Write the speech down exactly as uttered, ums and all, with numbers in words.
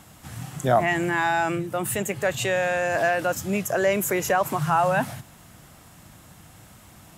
Ja. En uh, dan vind ik dat je uh, dat niet alleen voor jezelf mag houden.